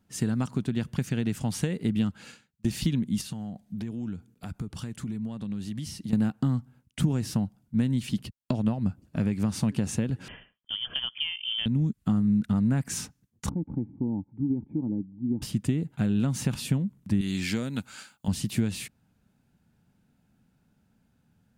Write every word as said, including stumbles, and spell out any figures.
c'est la marque hôtelière préférée des Français. Eh bien, des films, ils s'en déroulent à peu près tous les mois dans nos Ibis. Il y en a un tout récent, magnifique, hors norme, avec Vincent Cassel. Nous, un, un axe très très fort d'ouverture à la diversité, à l'insertion des jeunes en situation